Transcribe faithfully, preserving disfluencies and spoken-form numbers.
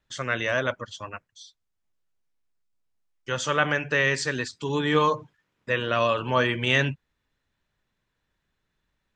personalidad de la persona, pues. Yo solamente es el estudio de los movimientos.